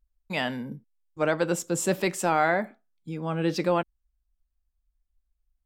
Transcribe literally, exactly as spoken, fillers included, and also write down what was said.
and whatever the specifics are, you wanted it to go on.